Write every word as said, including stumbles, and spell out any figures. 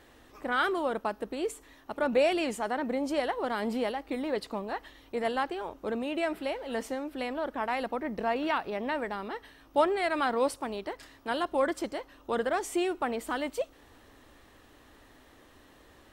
கிராம்பு ஒரு பத்து பீஸ், அப்புறம் பே லீவ்ஸ் அதான பிரிஞ்சி இலை ஒரு அஞ்சு இலை கிள்ளி வச்சுக்கோங்க. இது எல்லாத்தையும் ஒரு மீடியம் ஃப்ளேம் இல்லை சிம் ஃப்ளேமில் ஒரு கடாயில் போட்டு ட்ரையாக எண்ணெய் விடாமல் பொன்னிறமாக ரோஸ்ட் பண்ணிவிட்டு நல்லா பொடிச்சிட்டு ஒரு தடவை சீவ் பண்ணி சலிச்சு